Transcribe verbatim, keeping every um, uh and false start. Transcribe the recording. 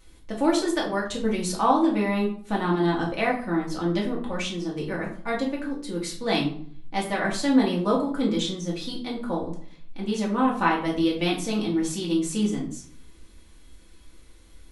The forces that work to produce all the varying phenomena of air currents on different portions of the Earth are difficult to explain, as there are so many local conditions of heat and cold, and these are modified by the advancing and receding seasons.